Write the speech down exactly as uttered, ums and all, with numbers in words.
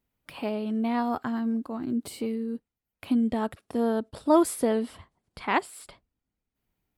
Okay, now I'm going to conduct the plosive test.